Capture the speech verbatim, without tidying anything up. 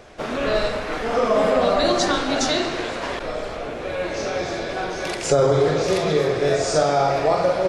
So we continue this uh, wonderful